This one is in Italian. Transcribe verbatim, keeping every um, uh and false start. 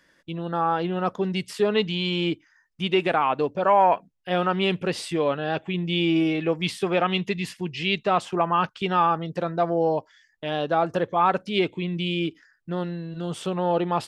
in una, in una condizione di, di degrado, però è una mia impressione, eh, quindi l'ho visto veramente di sfuggita sulla macchina mentre andavo eh, da altre parti, e quindi non, non sono rimasto